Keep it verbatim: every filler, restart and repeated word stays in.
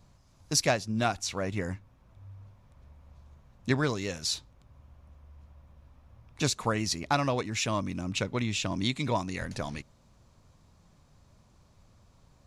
This guy's nuts right here. It really is. Just crazy. I don't know what you're showing me, Numchuck. What are you showing me? You can go on the air and tell me.